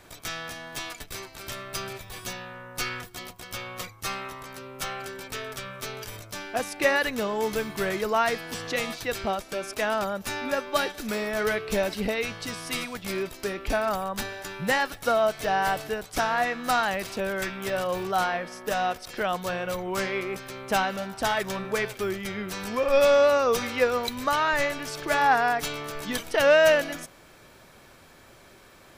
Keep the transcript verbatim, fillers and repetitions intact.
As getting old and grey, your life has changed, your past has gone. You avoid the mirror cause you hate to see what you've become. Never thought that the time might turn, your life starts crumbling away. Time and tide won't wait for you. Whoa, your mind is cracked, you turn and